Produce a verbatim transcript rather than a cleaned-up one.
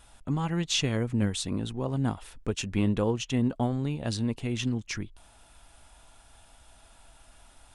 A moderate share of nursing is well enough, but should be indulged in only as an occasional treat.